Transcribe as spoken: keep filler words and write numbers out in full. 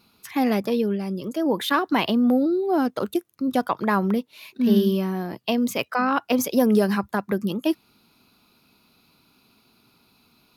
Hay là cho dù là những cái workshop mà em muốn, ơ, tổ chức cho cộng đồng đi, thì, Ừm. ờ, em sẽ có em sẽ dần dần học tập được những cái